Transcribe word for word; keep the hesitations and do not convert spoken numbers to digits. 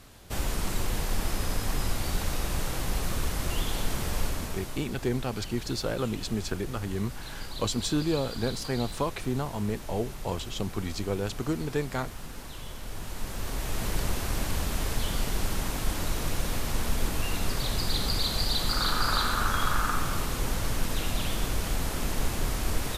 En af dem, der har beskæftiget sig allermest med talenter herhjemme, og som tidligere landstræner for kvinder og mænd, og også som politiker. Lad os begynde med den gang.